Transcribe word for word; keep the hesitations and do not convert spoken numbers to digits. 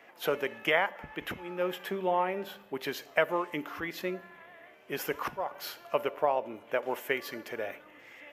So the gap between those two lines, which is ever increasing, is the crux of the problem that we're facing today.